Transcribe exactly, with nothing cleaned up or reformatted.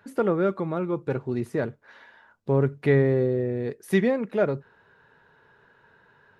Esto lo veo como algo perjudicial, porque si bien, claro,